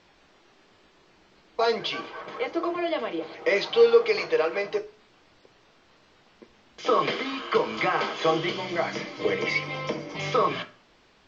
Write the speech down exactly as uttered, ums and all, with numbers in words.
Panchi. ¿Esto cómo lo llamaría? Esto es lo que literalmente... Sonti con gas. Sonti con gas. Buenísimo. Son.